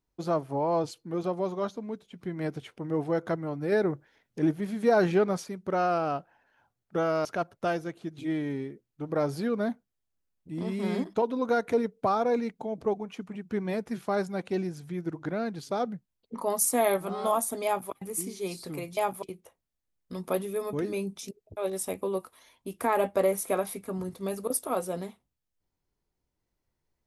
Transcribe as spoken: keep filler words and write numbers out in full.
Meus avós, meus avós gostam muito de pimenta. Tipo, meu avô é caminhoneiro, ele vive viajando assim para as capitais aqui de, do Brasil, né? E Uhum. todo lugar que ele para, ele compra algum tipo de pimenta e faz naqueles vidro grandes, sabe? Conserva. Ah, Nossa, minha avó é desse jeito, isso. acredita? Minha avó não pode ver uma Oi? pimentinha, ela já sai colocando. E, cara, parece que ela fica muito mais gostosa, né?